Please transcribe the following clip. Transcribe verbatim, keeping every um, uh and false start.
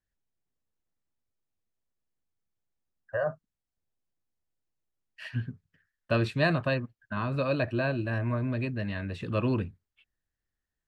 ها؟ طب اشمعنى طيب؟ انا عاوز اقول لك لا لا، مهمه جدا يعني، ده شيء ضروري.